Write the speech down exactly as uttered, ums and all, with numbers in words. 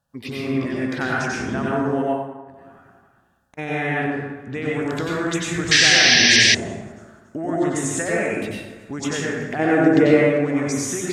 became in the country number one, and they were thirty-two percent. Oregon State, which had entered the game when he was six